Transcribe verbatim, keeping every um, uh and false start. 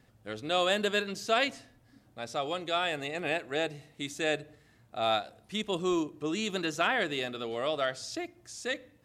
There's no end of it in sight. And I saw one guy on the internet read, he said, uh, people who believe and desire the end of the world are sick, sick,